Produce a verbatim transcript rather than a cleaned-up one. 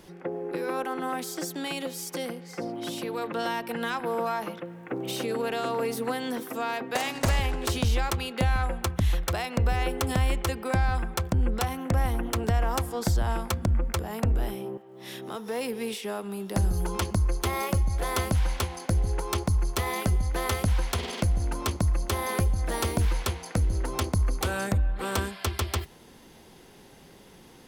We rode on horses made of sticks. She wore black and I wore white. She would always win the fight. Bang, bang, she shot me down. Bang, bang, I hit the ground. Bang, bang, that awful sound. Bang, bang, my baby shot me down. Bang, bang. Bang, bang. Bang, bang. Bang, bang.